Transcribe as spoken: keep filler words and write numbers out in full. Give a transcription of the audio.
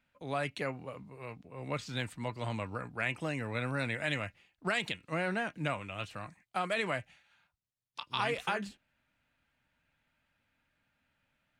like, uh, uh, what's his name from Oklahoma? R- Rankling or whatever. Anyway, anyway Rankin. No, no, no, that's wrong. Um, anyway, I, I,